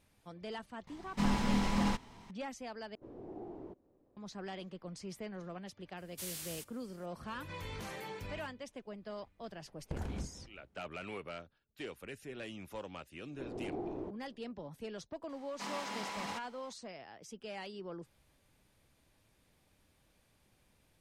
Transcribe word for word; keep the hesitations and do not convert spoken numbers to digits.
De la fatiga pandémica. Ya se habla de... Vamos a hablar en qué consiste, nos lo van a explicar de, de Cruz Roja. Pero antes te cuento otras cuestiones. La tabla nueva te ofrece la información del tiempo. Un al tiempo, cielos poco nubosos, despejados, eh, sí que hay evolución.